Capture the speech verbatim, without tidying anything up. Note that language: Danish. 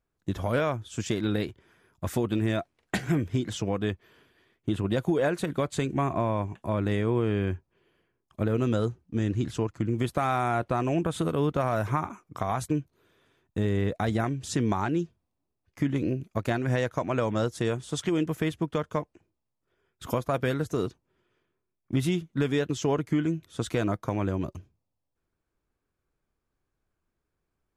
lidt højere sociale lag, og få den her helt sorte, helt sorte. Jeg kunne ærligt talt godt tænke mig at, at, lave, øh, at lave noget mad med en helt sort kylling. Hvis der, der er nogen, der sidder derude, der har rasen øh, Ayam Cemani kyllingen, og gerne vil have, at jeg kommer og laver mad til jer, så skriv ind på facebook punktum com, skråstreg Bæltestedet. Hvis I leverer den sorte kylling, så skal jeg nok komme og lave mad.